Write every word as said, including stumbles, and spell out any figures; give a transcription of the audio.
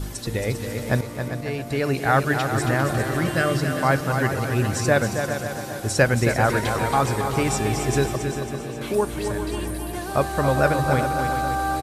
today, and, and the daily average is now at three thousand five hundred eighty-seven. The seven-day average for positive cases is at four percent, up from eleven point